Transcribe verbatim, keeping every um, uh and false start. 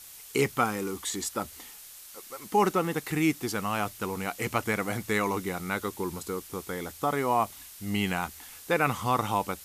epäilyksistä. Pohditaan niitä kriittisen ajattelun ja epäterveen teologian näkökulmasta, jotka teille tarjoaa minä, teidän harhaopettaja